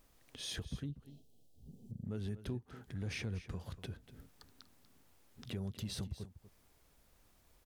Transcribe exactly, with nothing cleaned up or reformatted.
Surpris, Masetto lâcha la porte, garantit sans protester.